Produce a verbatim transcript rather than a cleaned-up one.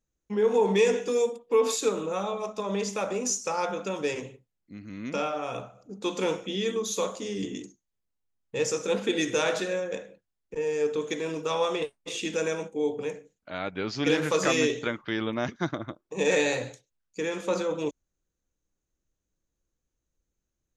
O meu momento profissional atualmente está bem estável também. Uhum. Tá, estou tranquilo, só que essa tranquilidade é, é, eu estou querendo dar uma mexida nela um pouco, né? Ah, Deus o Querendo livre ficar muito fazer, tranquilo, né? é, querendo fazer alguns